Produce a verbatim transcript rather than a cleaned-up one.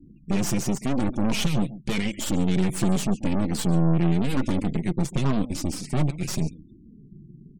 di essersi iscritti con Michele, però sono variazioni sul tema che sono rilevanti, anche perché quest'anno essersi iscritti è sì.